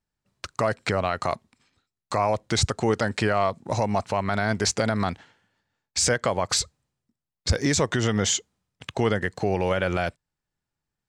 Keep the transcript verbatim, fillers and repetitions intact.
kaikki on aika kaoottista kuitenkin ja hommat vaan menee entistä enemmän sekavaksi. Se iso kysymys kuitenkin kuuluu edelleen, että